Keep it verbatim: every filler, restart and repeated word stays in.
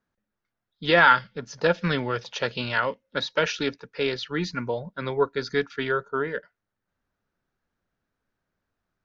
Yeah, it's definitely worth checking out, especially if the pay is reasonable and the work is good for your career.